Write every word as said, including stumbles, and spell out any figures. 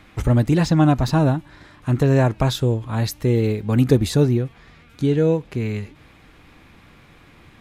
Os prometí la semana pasada, antes de dar paso a este bonito episodio, quiero que